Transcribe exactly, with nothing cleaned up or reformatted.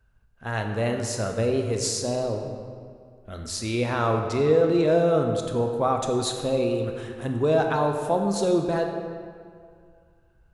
and then survey his cell, and see how dearly earned Torquato's fame, and where Alfonso Ben...